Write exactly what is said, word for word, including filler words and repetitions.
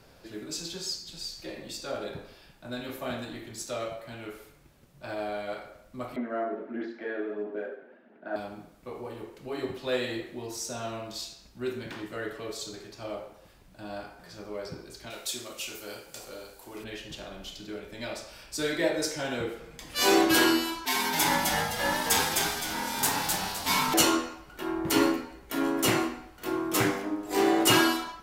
But this is just, just getting you started, and then you'll find that you can start kind of uh, mucking around with the blues scale a little bit, um, but what you'll, what you'll play will sound rhythmically very close to the guitar, because uh, otherwise it's kind of too much of a, of a coordination challenge to do anything else. So you get this kind of